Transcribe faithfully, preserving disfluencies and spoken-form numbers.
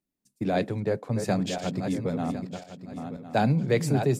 die Leitung der Konzernstrategie übernahm. Dann wechselte